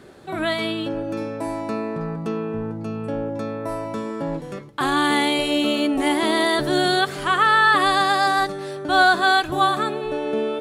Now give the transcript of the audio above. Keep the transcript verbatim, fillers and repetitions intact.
Rain.